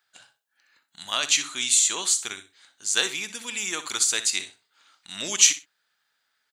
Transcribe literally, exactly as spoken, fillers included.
Мачеха и сестры завидовали ее красоте. Мучили